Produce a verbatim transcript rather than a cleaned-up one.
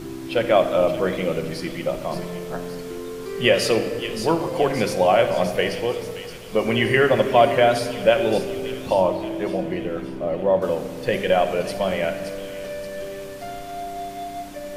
check out uh, breaking o w c p dot com. Yeah, so we're recording this live on Facebook, but when you hear it on the podcast, that little pause, it won't be there. Uh, Robert will take it out, but it's funny. I,